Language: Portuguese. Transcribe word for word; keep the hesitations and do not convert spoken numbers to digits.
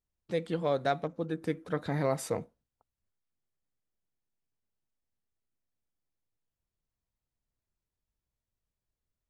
Tem que rodar pra poder ter que trocar a relação.